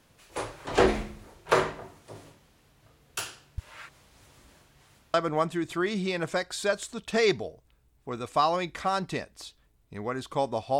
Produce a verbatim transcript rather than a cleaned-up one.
eleven, one through three, he in effect sets the table for the following contents in what is called the Hall